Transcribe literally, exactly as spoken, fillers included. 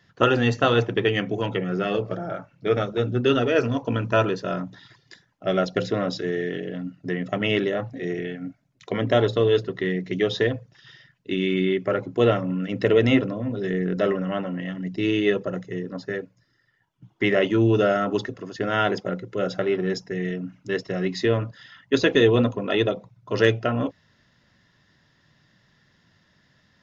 Tal vez necesitaba este pequeño empujón que me has dado para de una, de, de una vez, ¿no? Comentarles a, a las personas eh, de mi familia, eh, comentarles todo esto que, que yo sé y para que puedan intervenir, ¿no? De, darle una mano a mi, a mi tío, para que, no sé, pida ayuda, busque profesionales para que pueda salir de este, de esta adicción. Yo sé que, bueno, con la ayuda correcta, ¿no?